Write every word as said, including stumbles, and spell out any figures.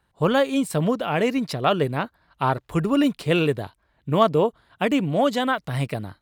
ᱦᱚᱞᱟ ᱤᱧ ᱥᱟᱹᱢᱩᱫ ᱟᱲᱮ ᱨᱤᱧ ᱪᱟᱞᱟᱣ ᱞᱮᱱᱟ ᱟᱨ ᱯᱷᱩᱴᱵᱚᱞᱤᱧ ᱠᱷᱮᱞ ᱞᱮᱫᱟ ᱾ ᱱᱚᱶᱟ ᱫᱚ ᱟᱹᱰᱤ ᱢᱚᱡ ᱟᱱᱟᱜ ᱛᱟᱦᱮᱸ ᱠᱟᱱᱟ ᱾